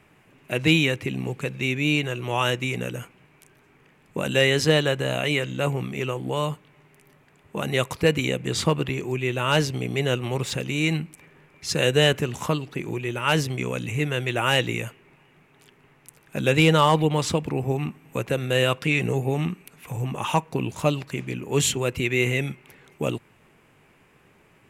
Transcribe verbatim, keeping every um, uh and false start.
أذية المكذبين المعادين له، وأن لا يزال داعيا لهم إلى الله، وأن يقتدي بصبر أولي العزم من المرسلين سادات الخلق أولي العزم والهمم العالية الذين عظم صبرهم وتم يقينهم، فهم أحق الخلق بالأسوة بهم